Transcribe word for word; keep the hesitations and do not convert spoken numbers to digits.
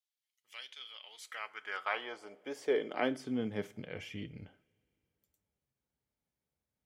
Weitere Ausgaben der Reihe sind bisher in einzelnen Heften erschienen.